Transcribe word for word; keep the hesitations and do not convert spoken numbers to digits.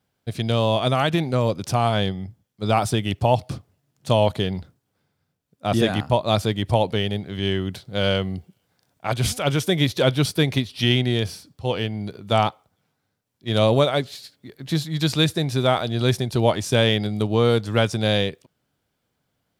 If you know, and I didn't know at the time, but that's Iggy Pop talking. That's yeah. Iggy Pop. That's Iggy Pop being interviewed. Um, I just, I just think it's, I just think it's genius putting that. You know, when I just you're just listening to that and you're listening to what he's saying, and the words resonate.